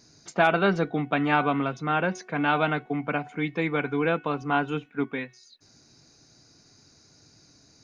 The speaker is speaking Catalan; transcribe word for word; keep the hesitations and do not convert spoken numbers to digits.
A les tardes acompanyàvem les mares que anaven a comprar fruita i verdura pels masos propers.